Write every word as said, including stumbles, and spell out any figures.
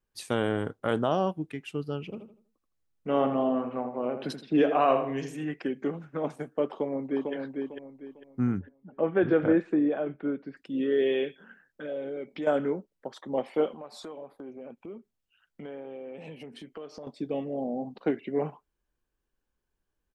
Tu fais un, un art ou quelque chose dans le genre? Non, non, genre, euh, tout ce qui est art, musique et tout, non, c'est pas trop mon délire. Hmm, En fait, j'avais ok. essayé un peu tout ce qui est euh, piano, parce que ma, fe- ma soeur en faisait un peu, mais je me suis pas senti dans mon truc, tu vois.